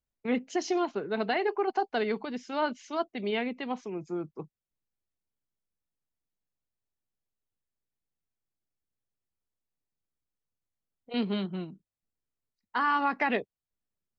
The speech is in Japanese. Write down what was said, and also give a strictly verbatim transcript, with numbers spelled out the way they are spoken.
めっちゃします。なんか台所立ったら横で座、座って見上げてますもん、ずーっと。うん、うん、うん。ああ、わかる。